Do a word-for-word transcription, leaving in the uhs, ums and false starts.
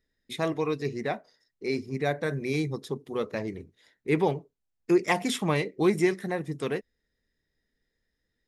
বিশাল বড় যে হীরা, এই হীরাটা নিয়েই হচ্ছে পুরো কাহিনী। এবং ওই একই সময়ে ওই জেলখানার ভিতরে